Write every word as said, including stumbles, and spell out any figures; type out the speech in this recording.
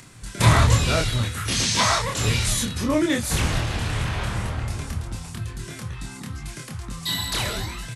エクスプロミネンス。